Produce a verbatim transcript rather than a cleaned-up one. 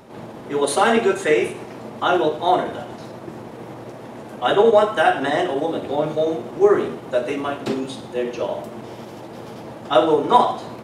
You will sign in good faith, I will honor that. I don't want that man or woman going home worrying that they might lose their job. I will not